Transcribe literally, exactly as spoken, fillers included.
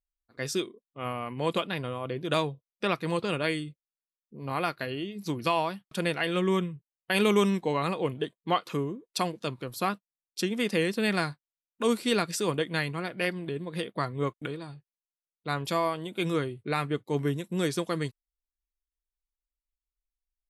cái sự, ờ, mâu thuẫn này nó nó đến từ đâu. Tức là cái mâu thuẫn ở đây nó là cái rủi ro ấy, cho nên là anh luôn luôn anh luôn luôn cố gắng là ổn định mọi thứ trong tầm kiểm soát. Chính vì thế cho nên là đôi khi là cái sự ổn định này nó lại đem đến một hệ quả ngược, đấy là làm cho những cái người làm việc cùng với những người xung quanh mình